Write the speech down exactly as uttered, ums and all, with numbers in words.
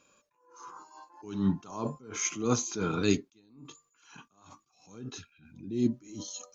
Und da beschloss der Regent: Ab heute lebe ich